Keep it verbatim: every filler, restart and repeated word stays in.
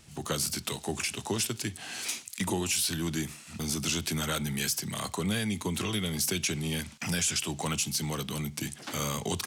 pokazati to koliko će to koštati i koliko će se ljudi zadržati na radnim mjestima. Ako ne, ni kontrolirani stečaj nije nešto što u konačnici mora donijeti uh, otkaz